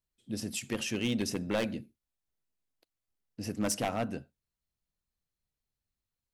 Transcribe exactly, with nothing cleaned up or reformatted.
de cette supercherie, de cette blague, de cette mascarade.